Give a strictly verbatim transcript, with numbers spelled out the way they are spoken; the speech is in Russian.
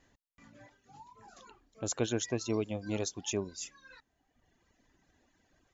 расскажи что сегодня в мире случилось